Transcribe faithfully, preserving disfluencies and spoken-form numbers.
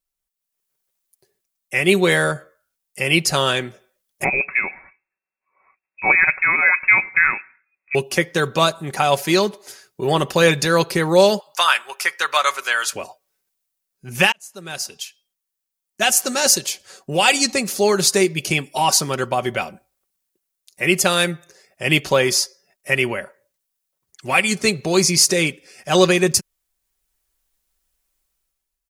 Anywhere, anytime. We'll kick their butt in Kyle Field. We want to play at a Daryl K. Roll. Fine, we'll kick their butt over there as well. That's the message. That's the message. Why do you think Florida State became awesome under Bobby Bowden? Anytime, any place, anywhere. Why do you think Boise State elevated to